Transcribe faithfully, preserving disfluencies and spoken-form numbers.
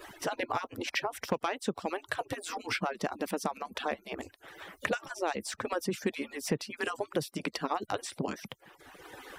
es an dem Abend nicht schafft, vorbeizukommen, kann per Zoom-Schalte an der Versammlung teilnehmen. Clara Seitz kümmert sich für die Initiative darum, dass digital alles läuft.